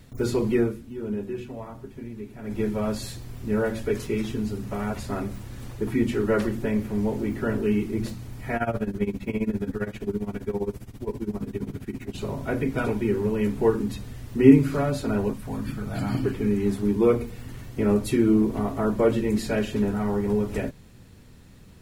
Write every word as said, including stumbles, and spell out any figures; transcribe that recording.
This will give you an additional opportunity to kind of give us your expectations and thoughts on the future of everything from what we currently ex- have and maintain and the direction we want to go with what we want to do in the future. So I think that'll be a really important meeting for us, and I look forward for that opportunity as we look, you know, to uh, our budgeting session and how we're going to look at